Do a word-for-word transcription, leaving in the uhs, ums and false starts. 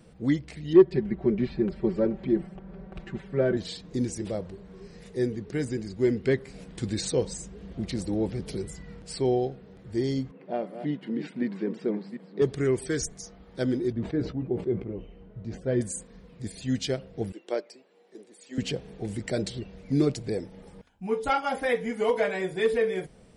We created the conditions for ZANU-P F to flourish in Zimbabwe. And the president is going back to the source, which is the war veterans. So they are free to mislead themselves. April first, I mean, at the first week of April, decides the future of the party and the future of the country, not them. Mutsvangwa said this organization is